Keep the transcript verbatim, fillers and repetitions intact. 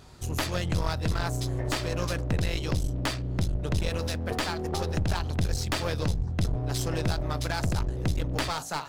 Es un sueño, además, espero verte en ellos. No quiero despertar después de estar los tres si puedo. La soledad me abraza, el tiempo pasa,